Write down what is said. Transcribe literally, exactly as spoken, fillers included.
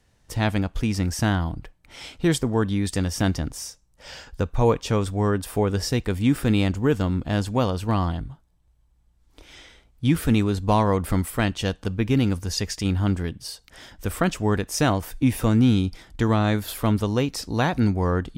to having a pleasing sound. Here's the word used in a sentence. The poet chose words for the sake of euphony and rhythm as well as rhyme. Euphony was borrowed from French at the beginning of the sixteen hundreds. The French word itself, euphonie, derives from the late Latin word